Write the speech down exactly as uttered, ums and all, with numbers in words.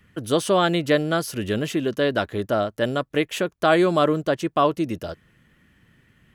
जसो आनी जेन्ना सृजनशीलताय दाखयता तेन्ना प्रेक्षक ताळयो मारून ताची पावती दितात.